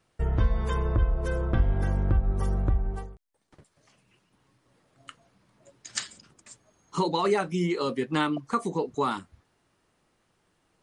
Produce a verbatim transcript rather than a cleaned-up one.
Hậu bão Yagi ở Việt Nam khắc phục hậu quả.